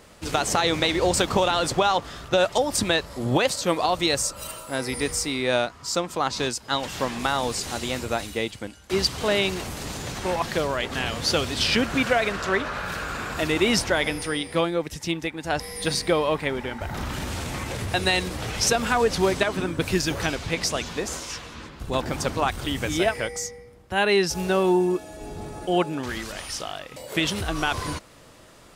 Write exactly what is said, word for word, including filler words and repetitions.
That Sayu maybe also called out as well. The ultimate whiffs from Obvious, as he did see uh, some flashes out from Mouse at the end of that engagement. Is playing Baraka right now, so this should be Dragon three, and it is Dragon three going over to Team Dignitas. Just go, okay, we're doing better. And then somehow it's worked out for them because of kind of picks like this. Welcome to Black Cleaver, yep. Cooks. That is no ordinary Rek'Sai. Vision and map.